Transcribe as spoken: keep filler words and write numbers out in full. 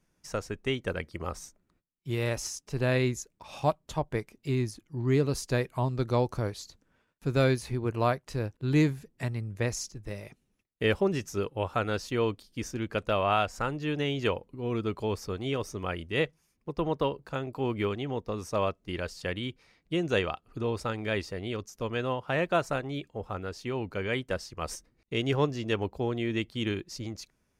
させていただきます。Yes, today's hot topic is real estate on the Gold Coast for those who would like to live and invest there. えー、本日お話をお聞きする方はさんじゅうねん以上ゴールドコーストにお住まいで、もともと観光業にも携わっていらっしゃり、現在は不動産会社にお勤めの早川さんにお話をお伺いいたします。えー、日本人でも購入できる新築